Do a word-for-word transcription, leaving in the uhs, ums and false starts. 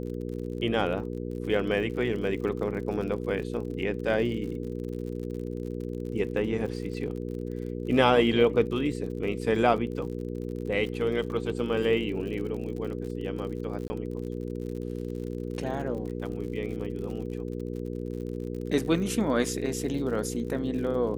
Y nada, fui al médico y el médico lo que me recomendó fue eso, dieta y dieta y ejercicio. Y nada, y lo que tú dices, me hice el hábito. De hecho, en el proceso me leí un libro muy bueno que se llama Hábitos Atómicos. Claro. Está muy bien y me ayudó mucho. Es buenísimo ese, ese libro, sí, también lo,